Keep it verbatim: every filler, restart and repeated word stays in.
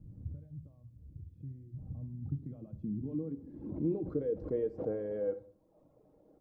diferența și am câștigat la cinci goluri. Nu cred că este